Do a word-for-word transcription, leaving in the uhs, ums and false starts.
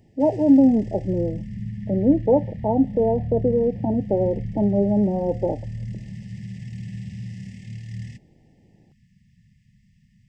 What Remains of Me? A new book on sale February twenty-third from William Morrow Books.